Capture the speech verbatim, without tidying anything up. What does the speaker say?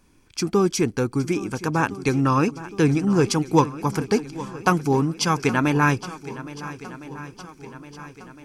Chúng tôi chuyển tới quý vị và các bạn tiếng nói từ những người trong cuộc qua phân tích tăng vốn cho Vietnam Airlines.